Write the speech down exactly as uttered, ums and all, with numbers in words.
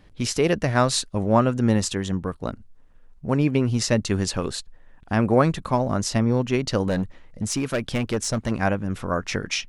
He stayed at the house of one of the ministers in Brooklyn. One evening he said to his host, "I am going to call on Samuel J. Tilden and see if I can't get something out of him for our church.